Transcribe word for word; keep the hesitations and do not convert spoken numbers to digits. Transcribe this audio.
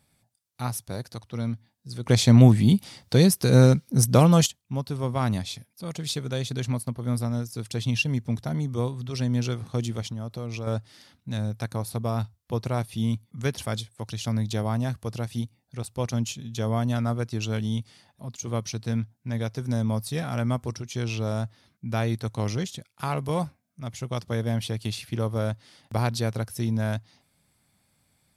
aspekt, o którym zwykle się mówi, to jest zdolność motywowania się, co oczywiście wydaje się dość mocno powiązane z wcześniejszymi punktami, bo w dużej mierze chodzi właśnie o to, że taka osoba potrafi wytrwać w określonych działaniach, potrafi rozpocząć działania, nawet jeżeli odczuwa przy tym negatywne emocje, ale ma poczucie, że daje to korzyść, albo na przykład pojawiają się jakieś chwilowe, bardziej atrakcyjne